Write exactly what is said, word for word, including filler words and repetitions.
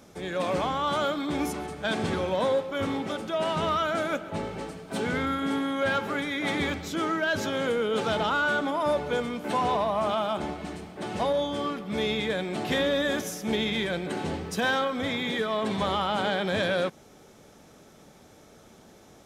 Your arms and you'll open the door to every treasure that I'm hoping for. Hold me and kiss me and tell me you're mine.